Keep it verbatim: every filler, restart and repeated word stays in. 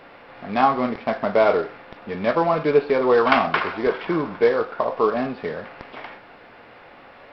I'm now going to connect my battery. You never want to do this the other way around because you've got two bare copper ends here.